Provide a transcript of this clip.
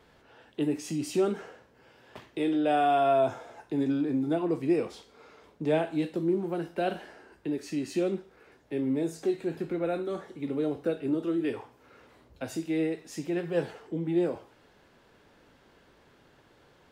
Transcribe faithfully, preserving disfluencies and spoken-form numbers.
en exhibición en, la, en, el, en donde hago los videos, ¿ya? Y estos mismos van a estar en exhibición en mi Manscaped que me estoy preparando y que los voy a mostrar en otro video. Así que si quieres ver un video